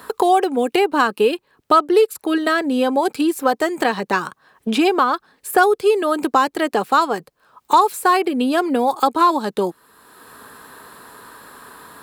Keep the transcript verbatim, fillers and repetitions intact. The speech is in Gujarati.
આ કોડ મોટે ભાગે પબ્લિક સ્કૂલના નિયમોથી સ્વતંત્ર હતા, જેમાં સૌથી નોંધપાત્ર તફાવત ઓફસાઈડ નિયમનો અભાવ હતો.